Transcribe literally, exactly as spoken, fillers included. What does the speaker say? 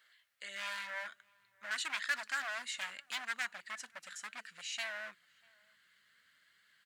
מה שמייחד אותנו שאם רוב האפליקציות מתייחסות לכבישים